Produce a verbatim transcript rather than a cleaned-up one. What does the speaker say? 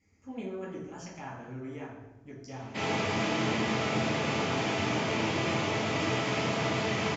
พรุ่งนี้เป็นวันหยุดราชการนะรู้หรือยังหยุดยาว